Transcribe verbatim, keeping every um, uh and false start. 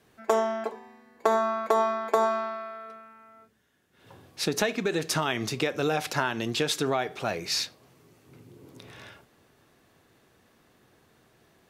So take a bit of time to get the left hand in just the right place.